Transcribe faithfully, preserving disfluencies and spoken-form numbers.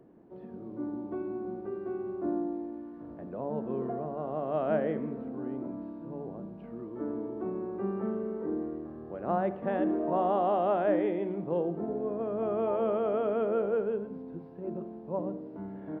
And all the rhymes ring so untrue when I can't find the words to say the thoughts